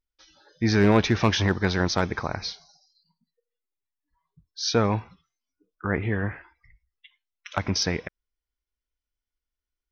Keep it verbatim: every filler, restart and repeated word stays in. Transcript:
These are the only two functions here because they're inside the class. So, right here, I can say